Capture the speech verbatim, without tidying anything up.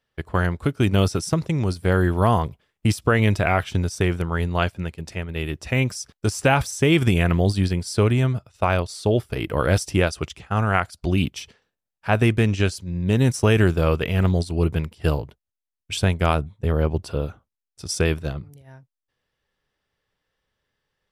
Aquarium quickly noticed that something was very wrong. He sprang into action to save the marine life in the contaminated tanks. The staff saved the animals using sodium thiosulfate, or S T S, which counteracts bleach. Had they been just minutes later, though, the animals would have been killed. Which, thank God, they were able to, to save them. Yeah.